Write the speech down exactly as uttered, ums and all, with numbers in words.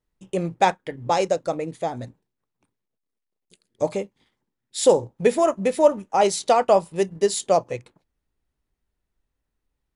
impacted by the coming famine. Okay. So before before I start off with this topic,